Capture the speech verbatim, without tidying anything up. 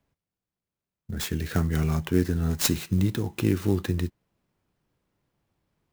Als je lichaam jou laat weten dat het zich niet oké voelt in dit